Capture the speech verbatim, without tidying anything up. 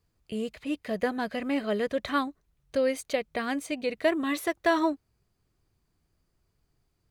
एक भी कदम अगर मैं गलत उठाऊँ तो इस चट्टान से गिरकर मर सकता हूँ।